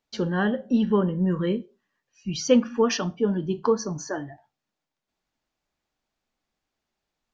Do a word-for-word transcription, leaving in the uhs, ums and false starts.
Internationale Yvonne Murray fut cinq fois championne d'Écosse en salle.